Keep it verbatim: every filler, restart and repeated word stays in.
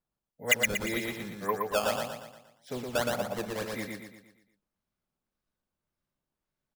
When the creation broke down, Sultan Abdul Wajid